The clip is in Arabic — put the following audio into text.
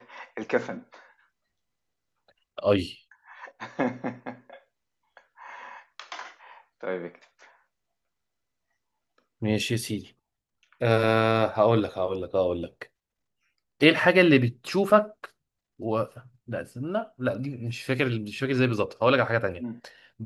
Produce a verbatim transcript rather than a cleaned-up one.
الكفن. اي. طيب اكتب. ماشي يا سيدي. أه هقول لك هقول لك هقول لك ايه الحاجه اللي بتشوفك و... لا استنى، لا دي مش فاكر مش فاكر ازاي بالظبط، هقول لك على حاجه تانية. مم.